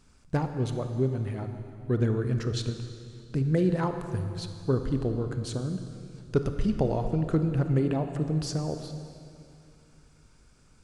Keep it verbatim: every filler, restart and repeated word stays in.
That was what women had, where they were interested. They made out things where people were concerned that the people often couldn't have made out for themselves.